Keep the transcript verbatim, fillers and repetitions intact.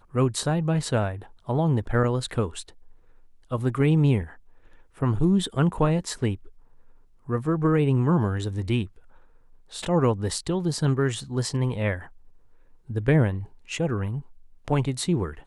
rode side by side along the perilous coast of the grey mere, from whose unquiet sleep reverberating murmurs of the deep startled the still December's listening air. The Baron, shuddering, pointed seaward.